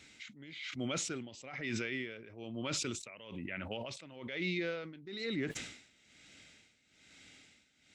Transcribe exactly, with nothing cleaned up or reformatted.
مش ممثل مسرحي زي هو ممثل استعراضي. يعني هو اصلا هو جاي من بيلي إليوت